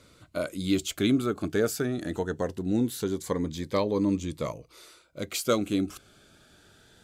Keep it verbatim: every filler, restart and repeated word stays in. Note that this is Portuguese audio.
Uh, e estes crimes acontecem em qualquer parte do mundo, seja de forma digital ou não digital. A questão que é importante